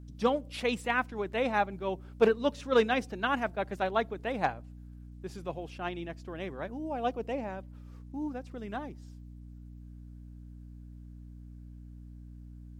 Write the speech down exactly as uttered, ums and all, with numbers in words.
Don't chase after what they have and go, but it looks really nice to not have God because I like what they have. This is the whole shiny next door neighbor, right? Ooh, I like what they have. Ooh, that's really nice.